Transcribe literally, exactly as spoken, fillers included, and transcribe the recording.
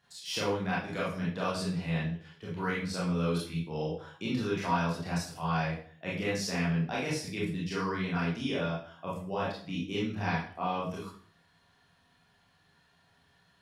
showing that the government does intend to bring some of those people into the trial to testify against Sam, and I guess to give the jury an idea of what the impact of the